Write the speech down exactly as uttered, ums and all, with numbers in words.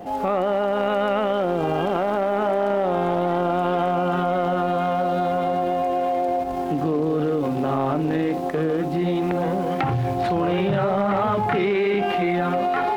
गुरु नानक जी ने सुनिया देखिया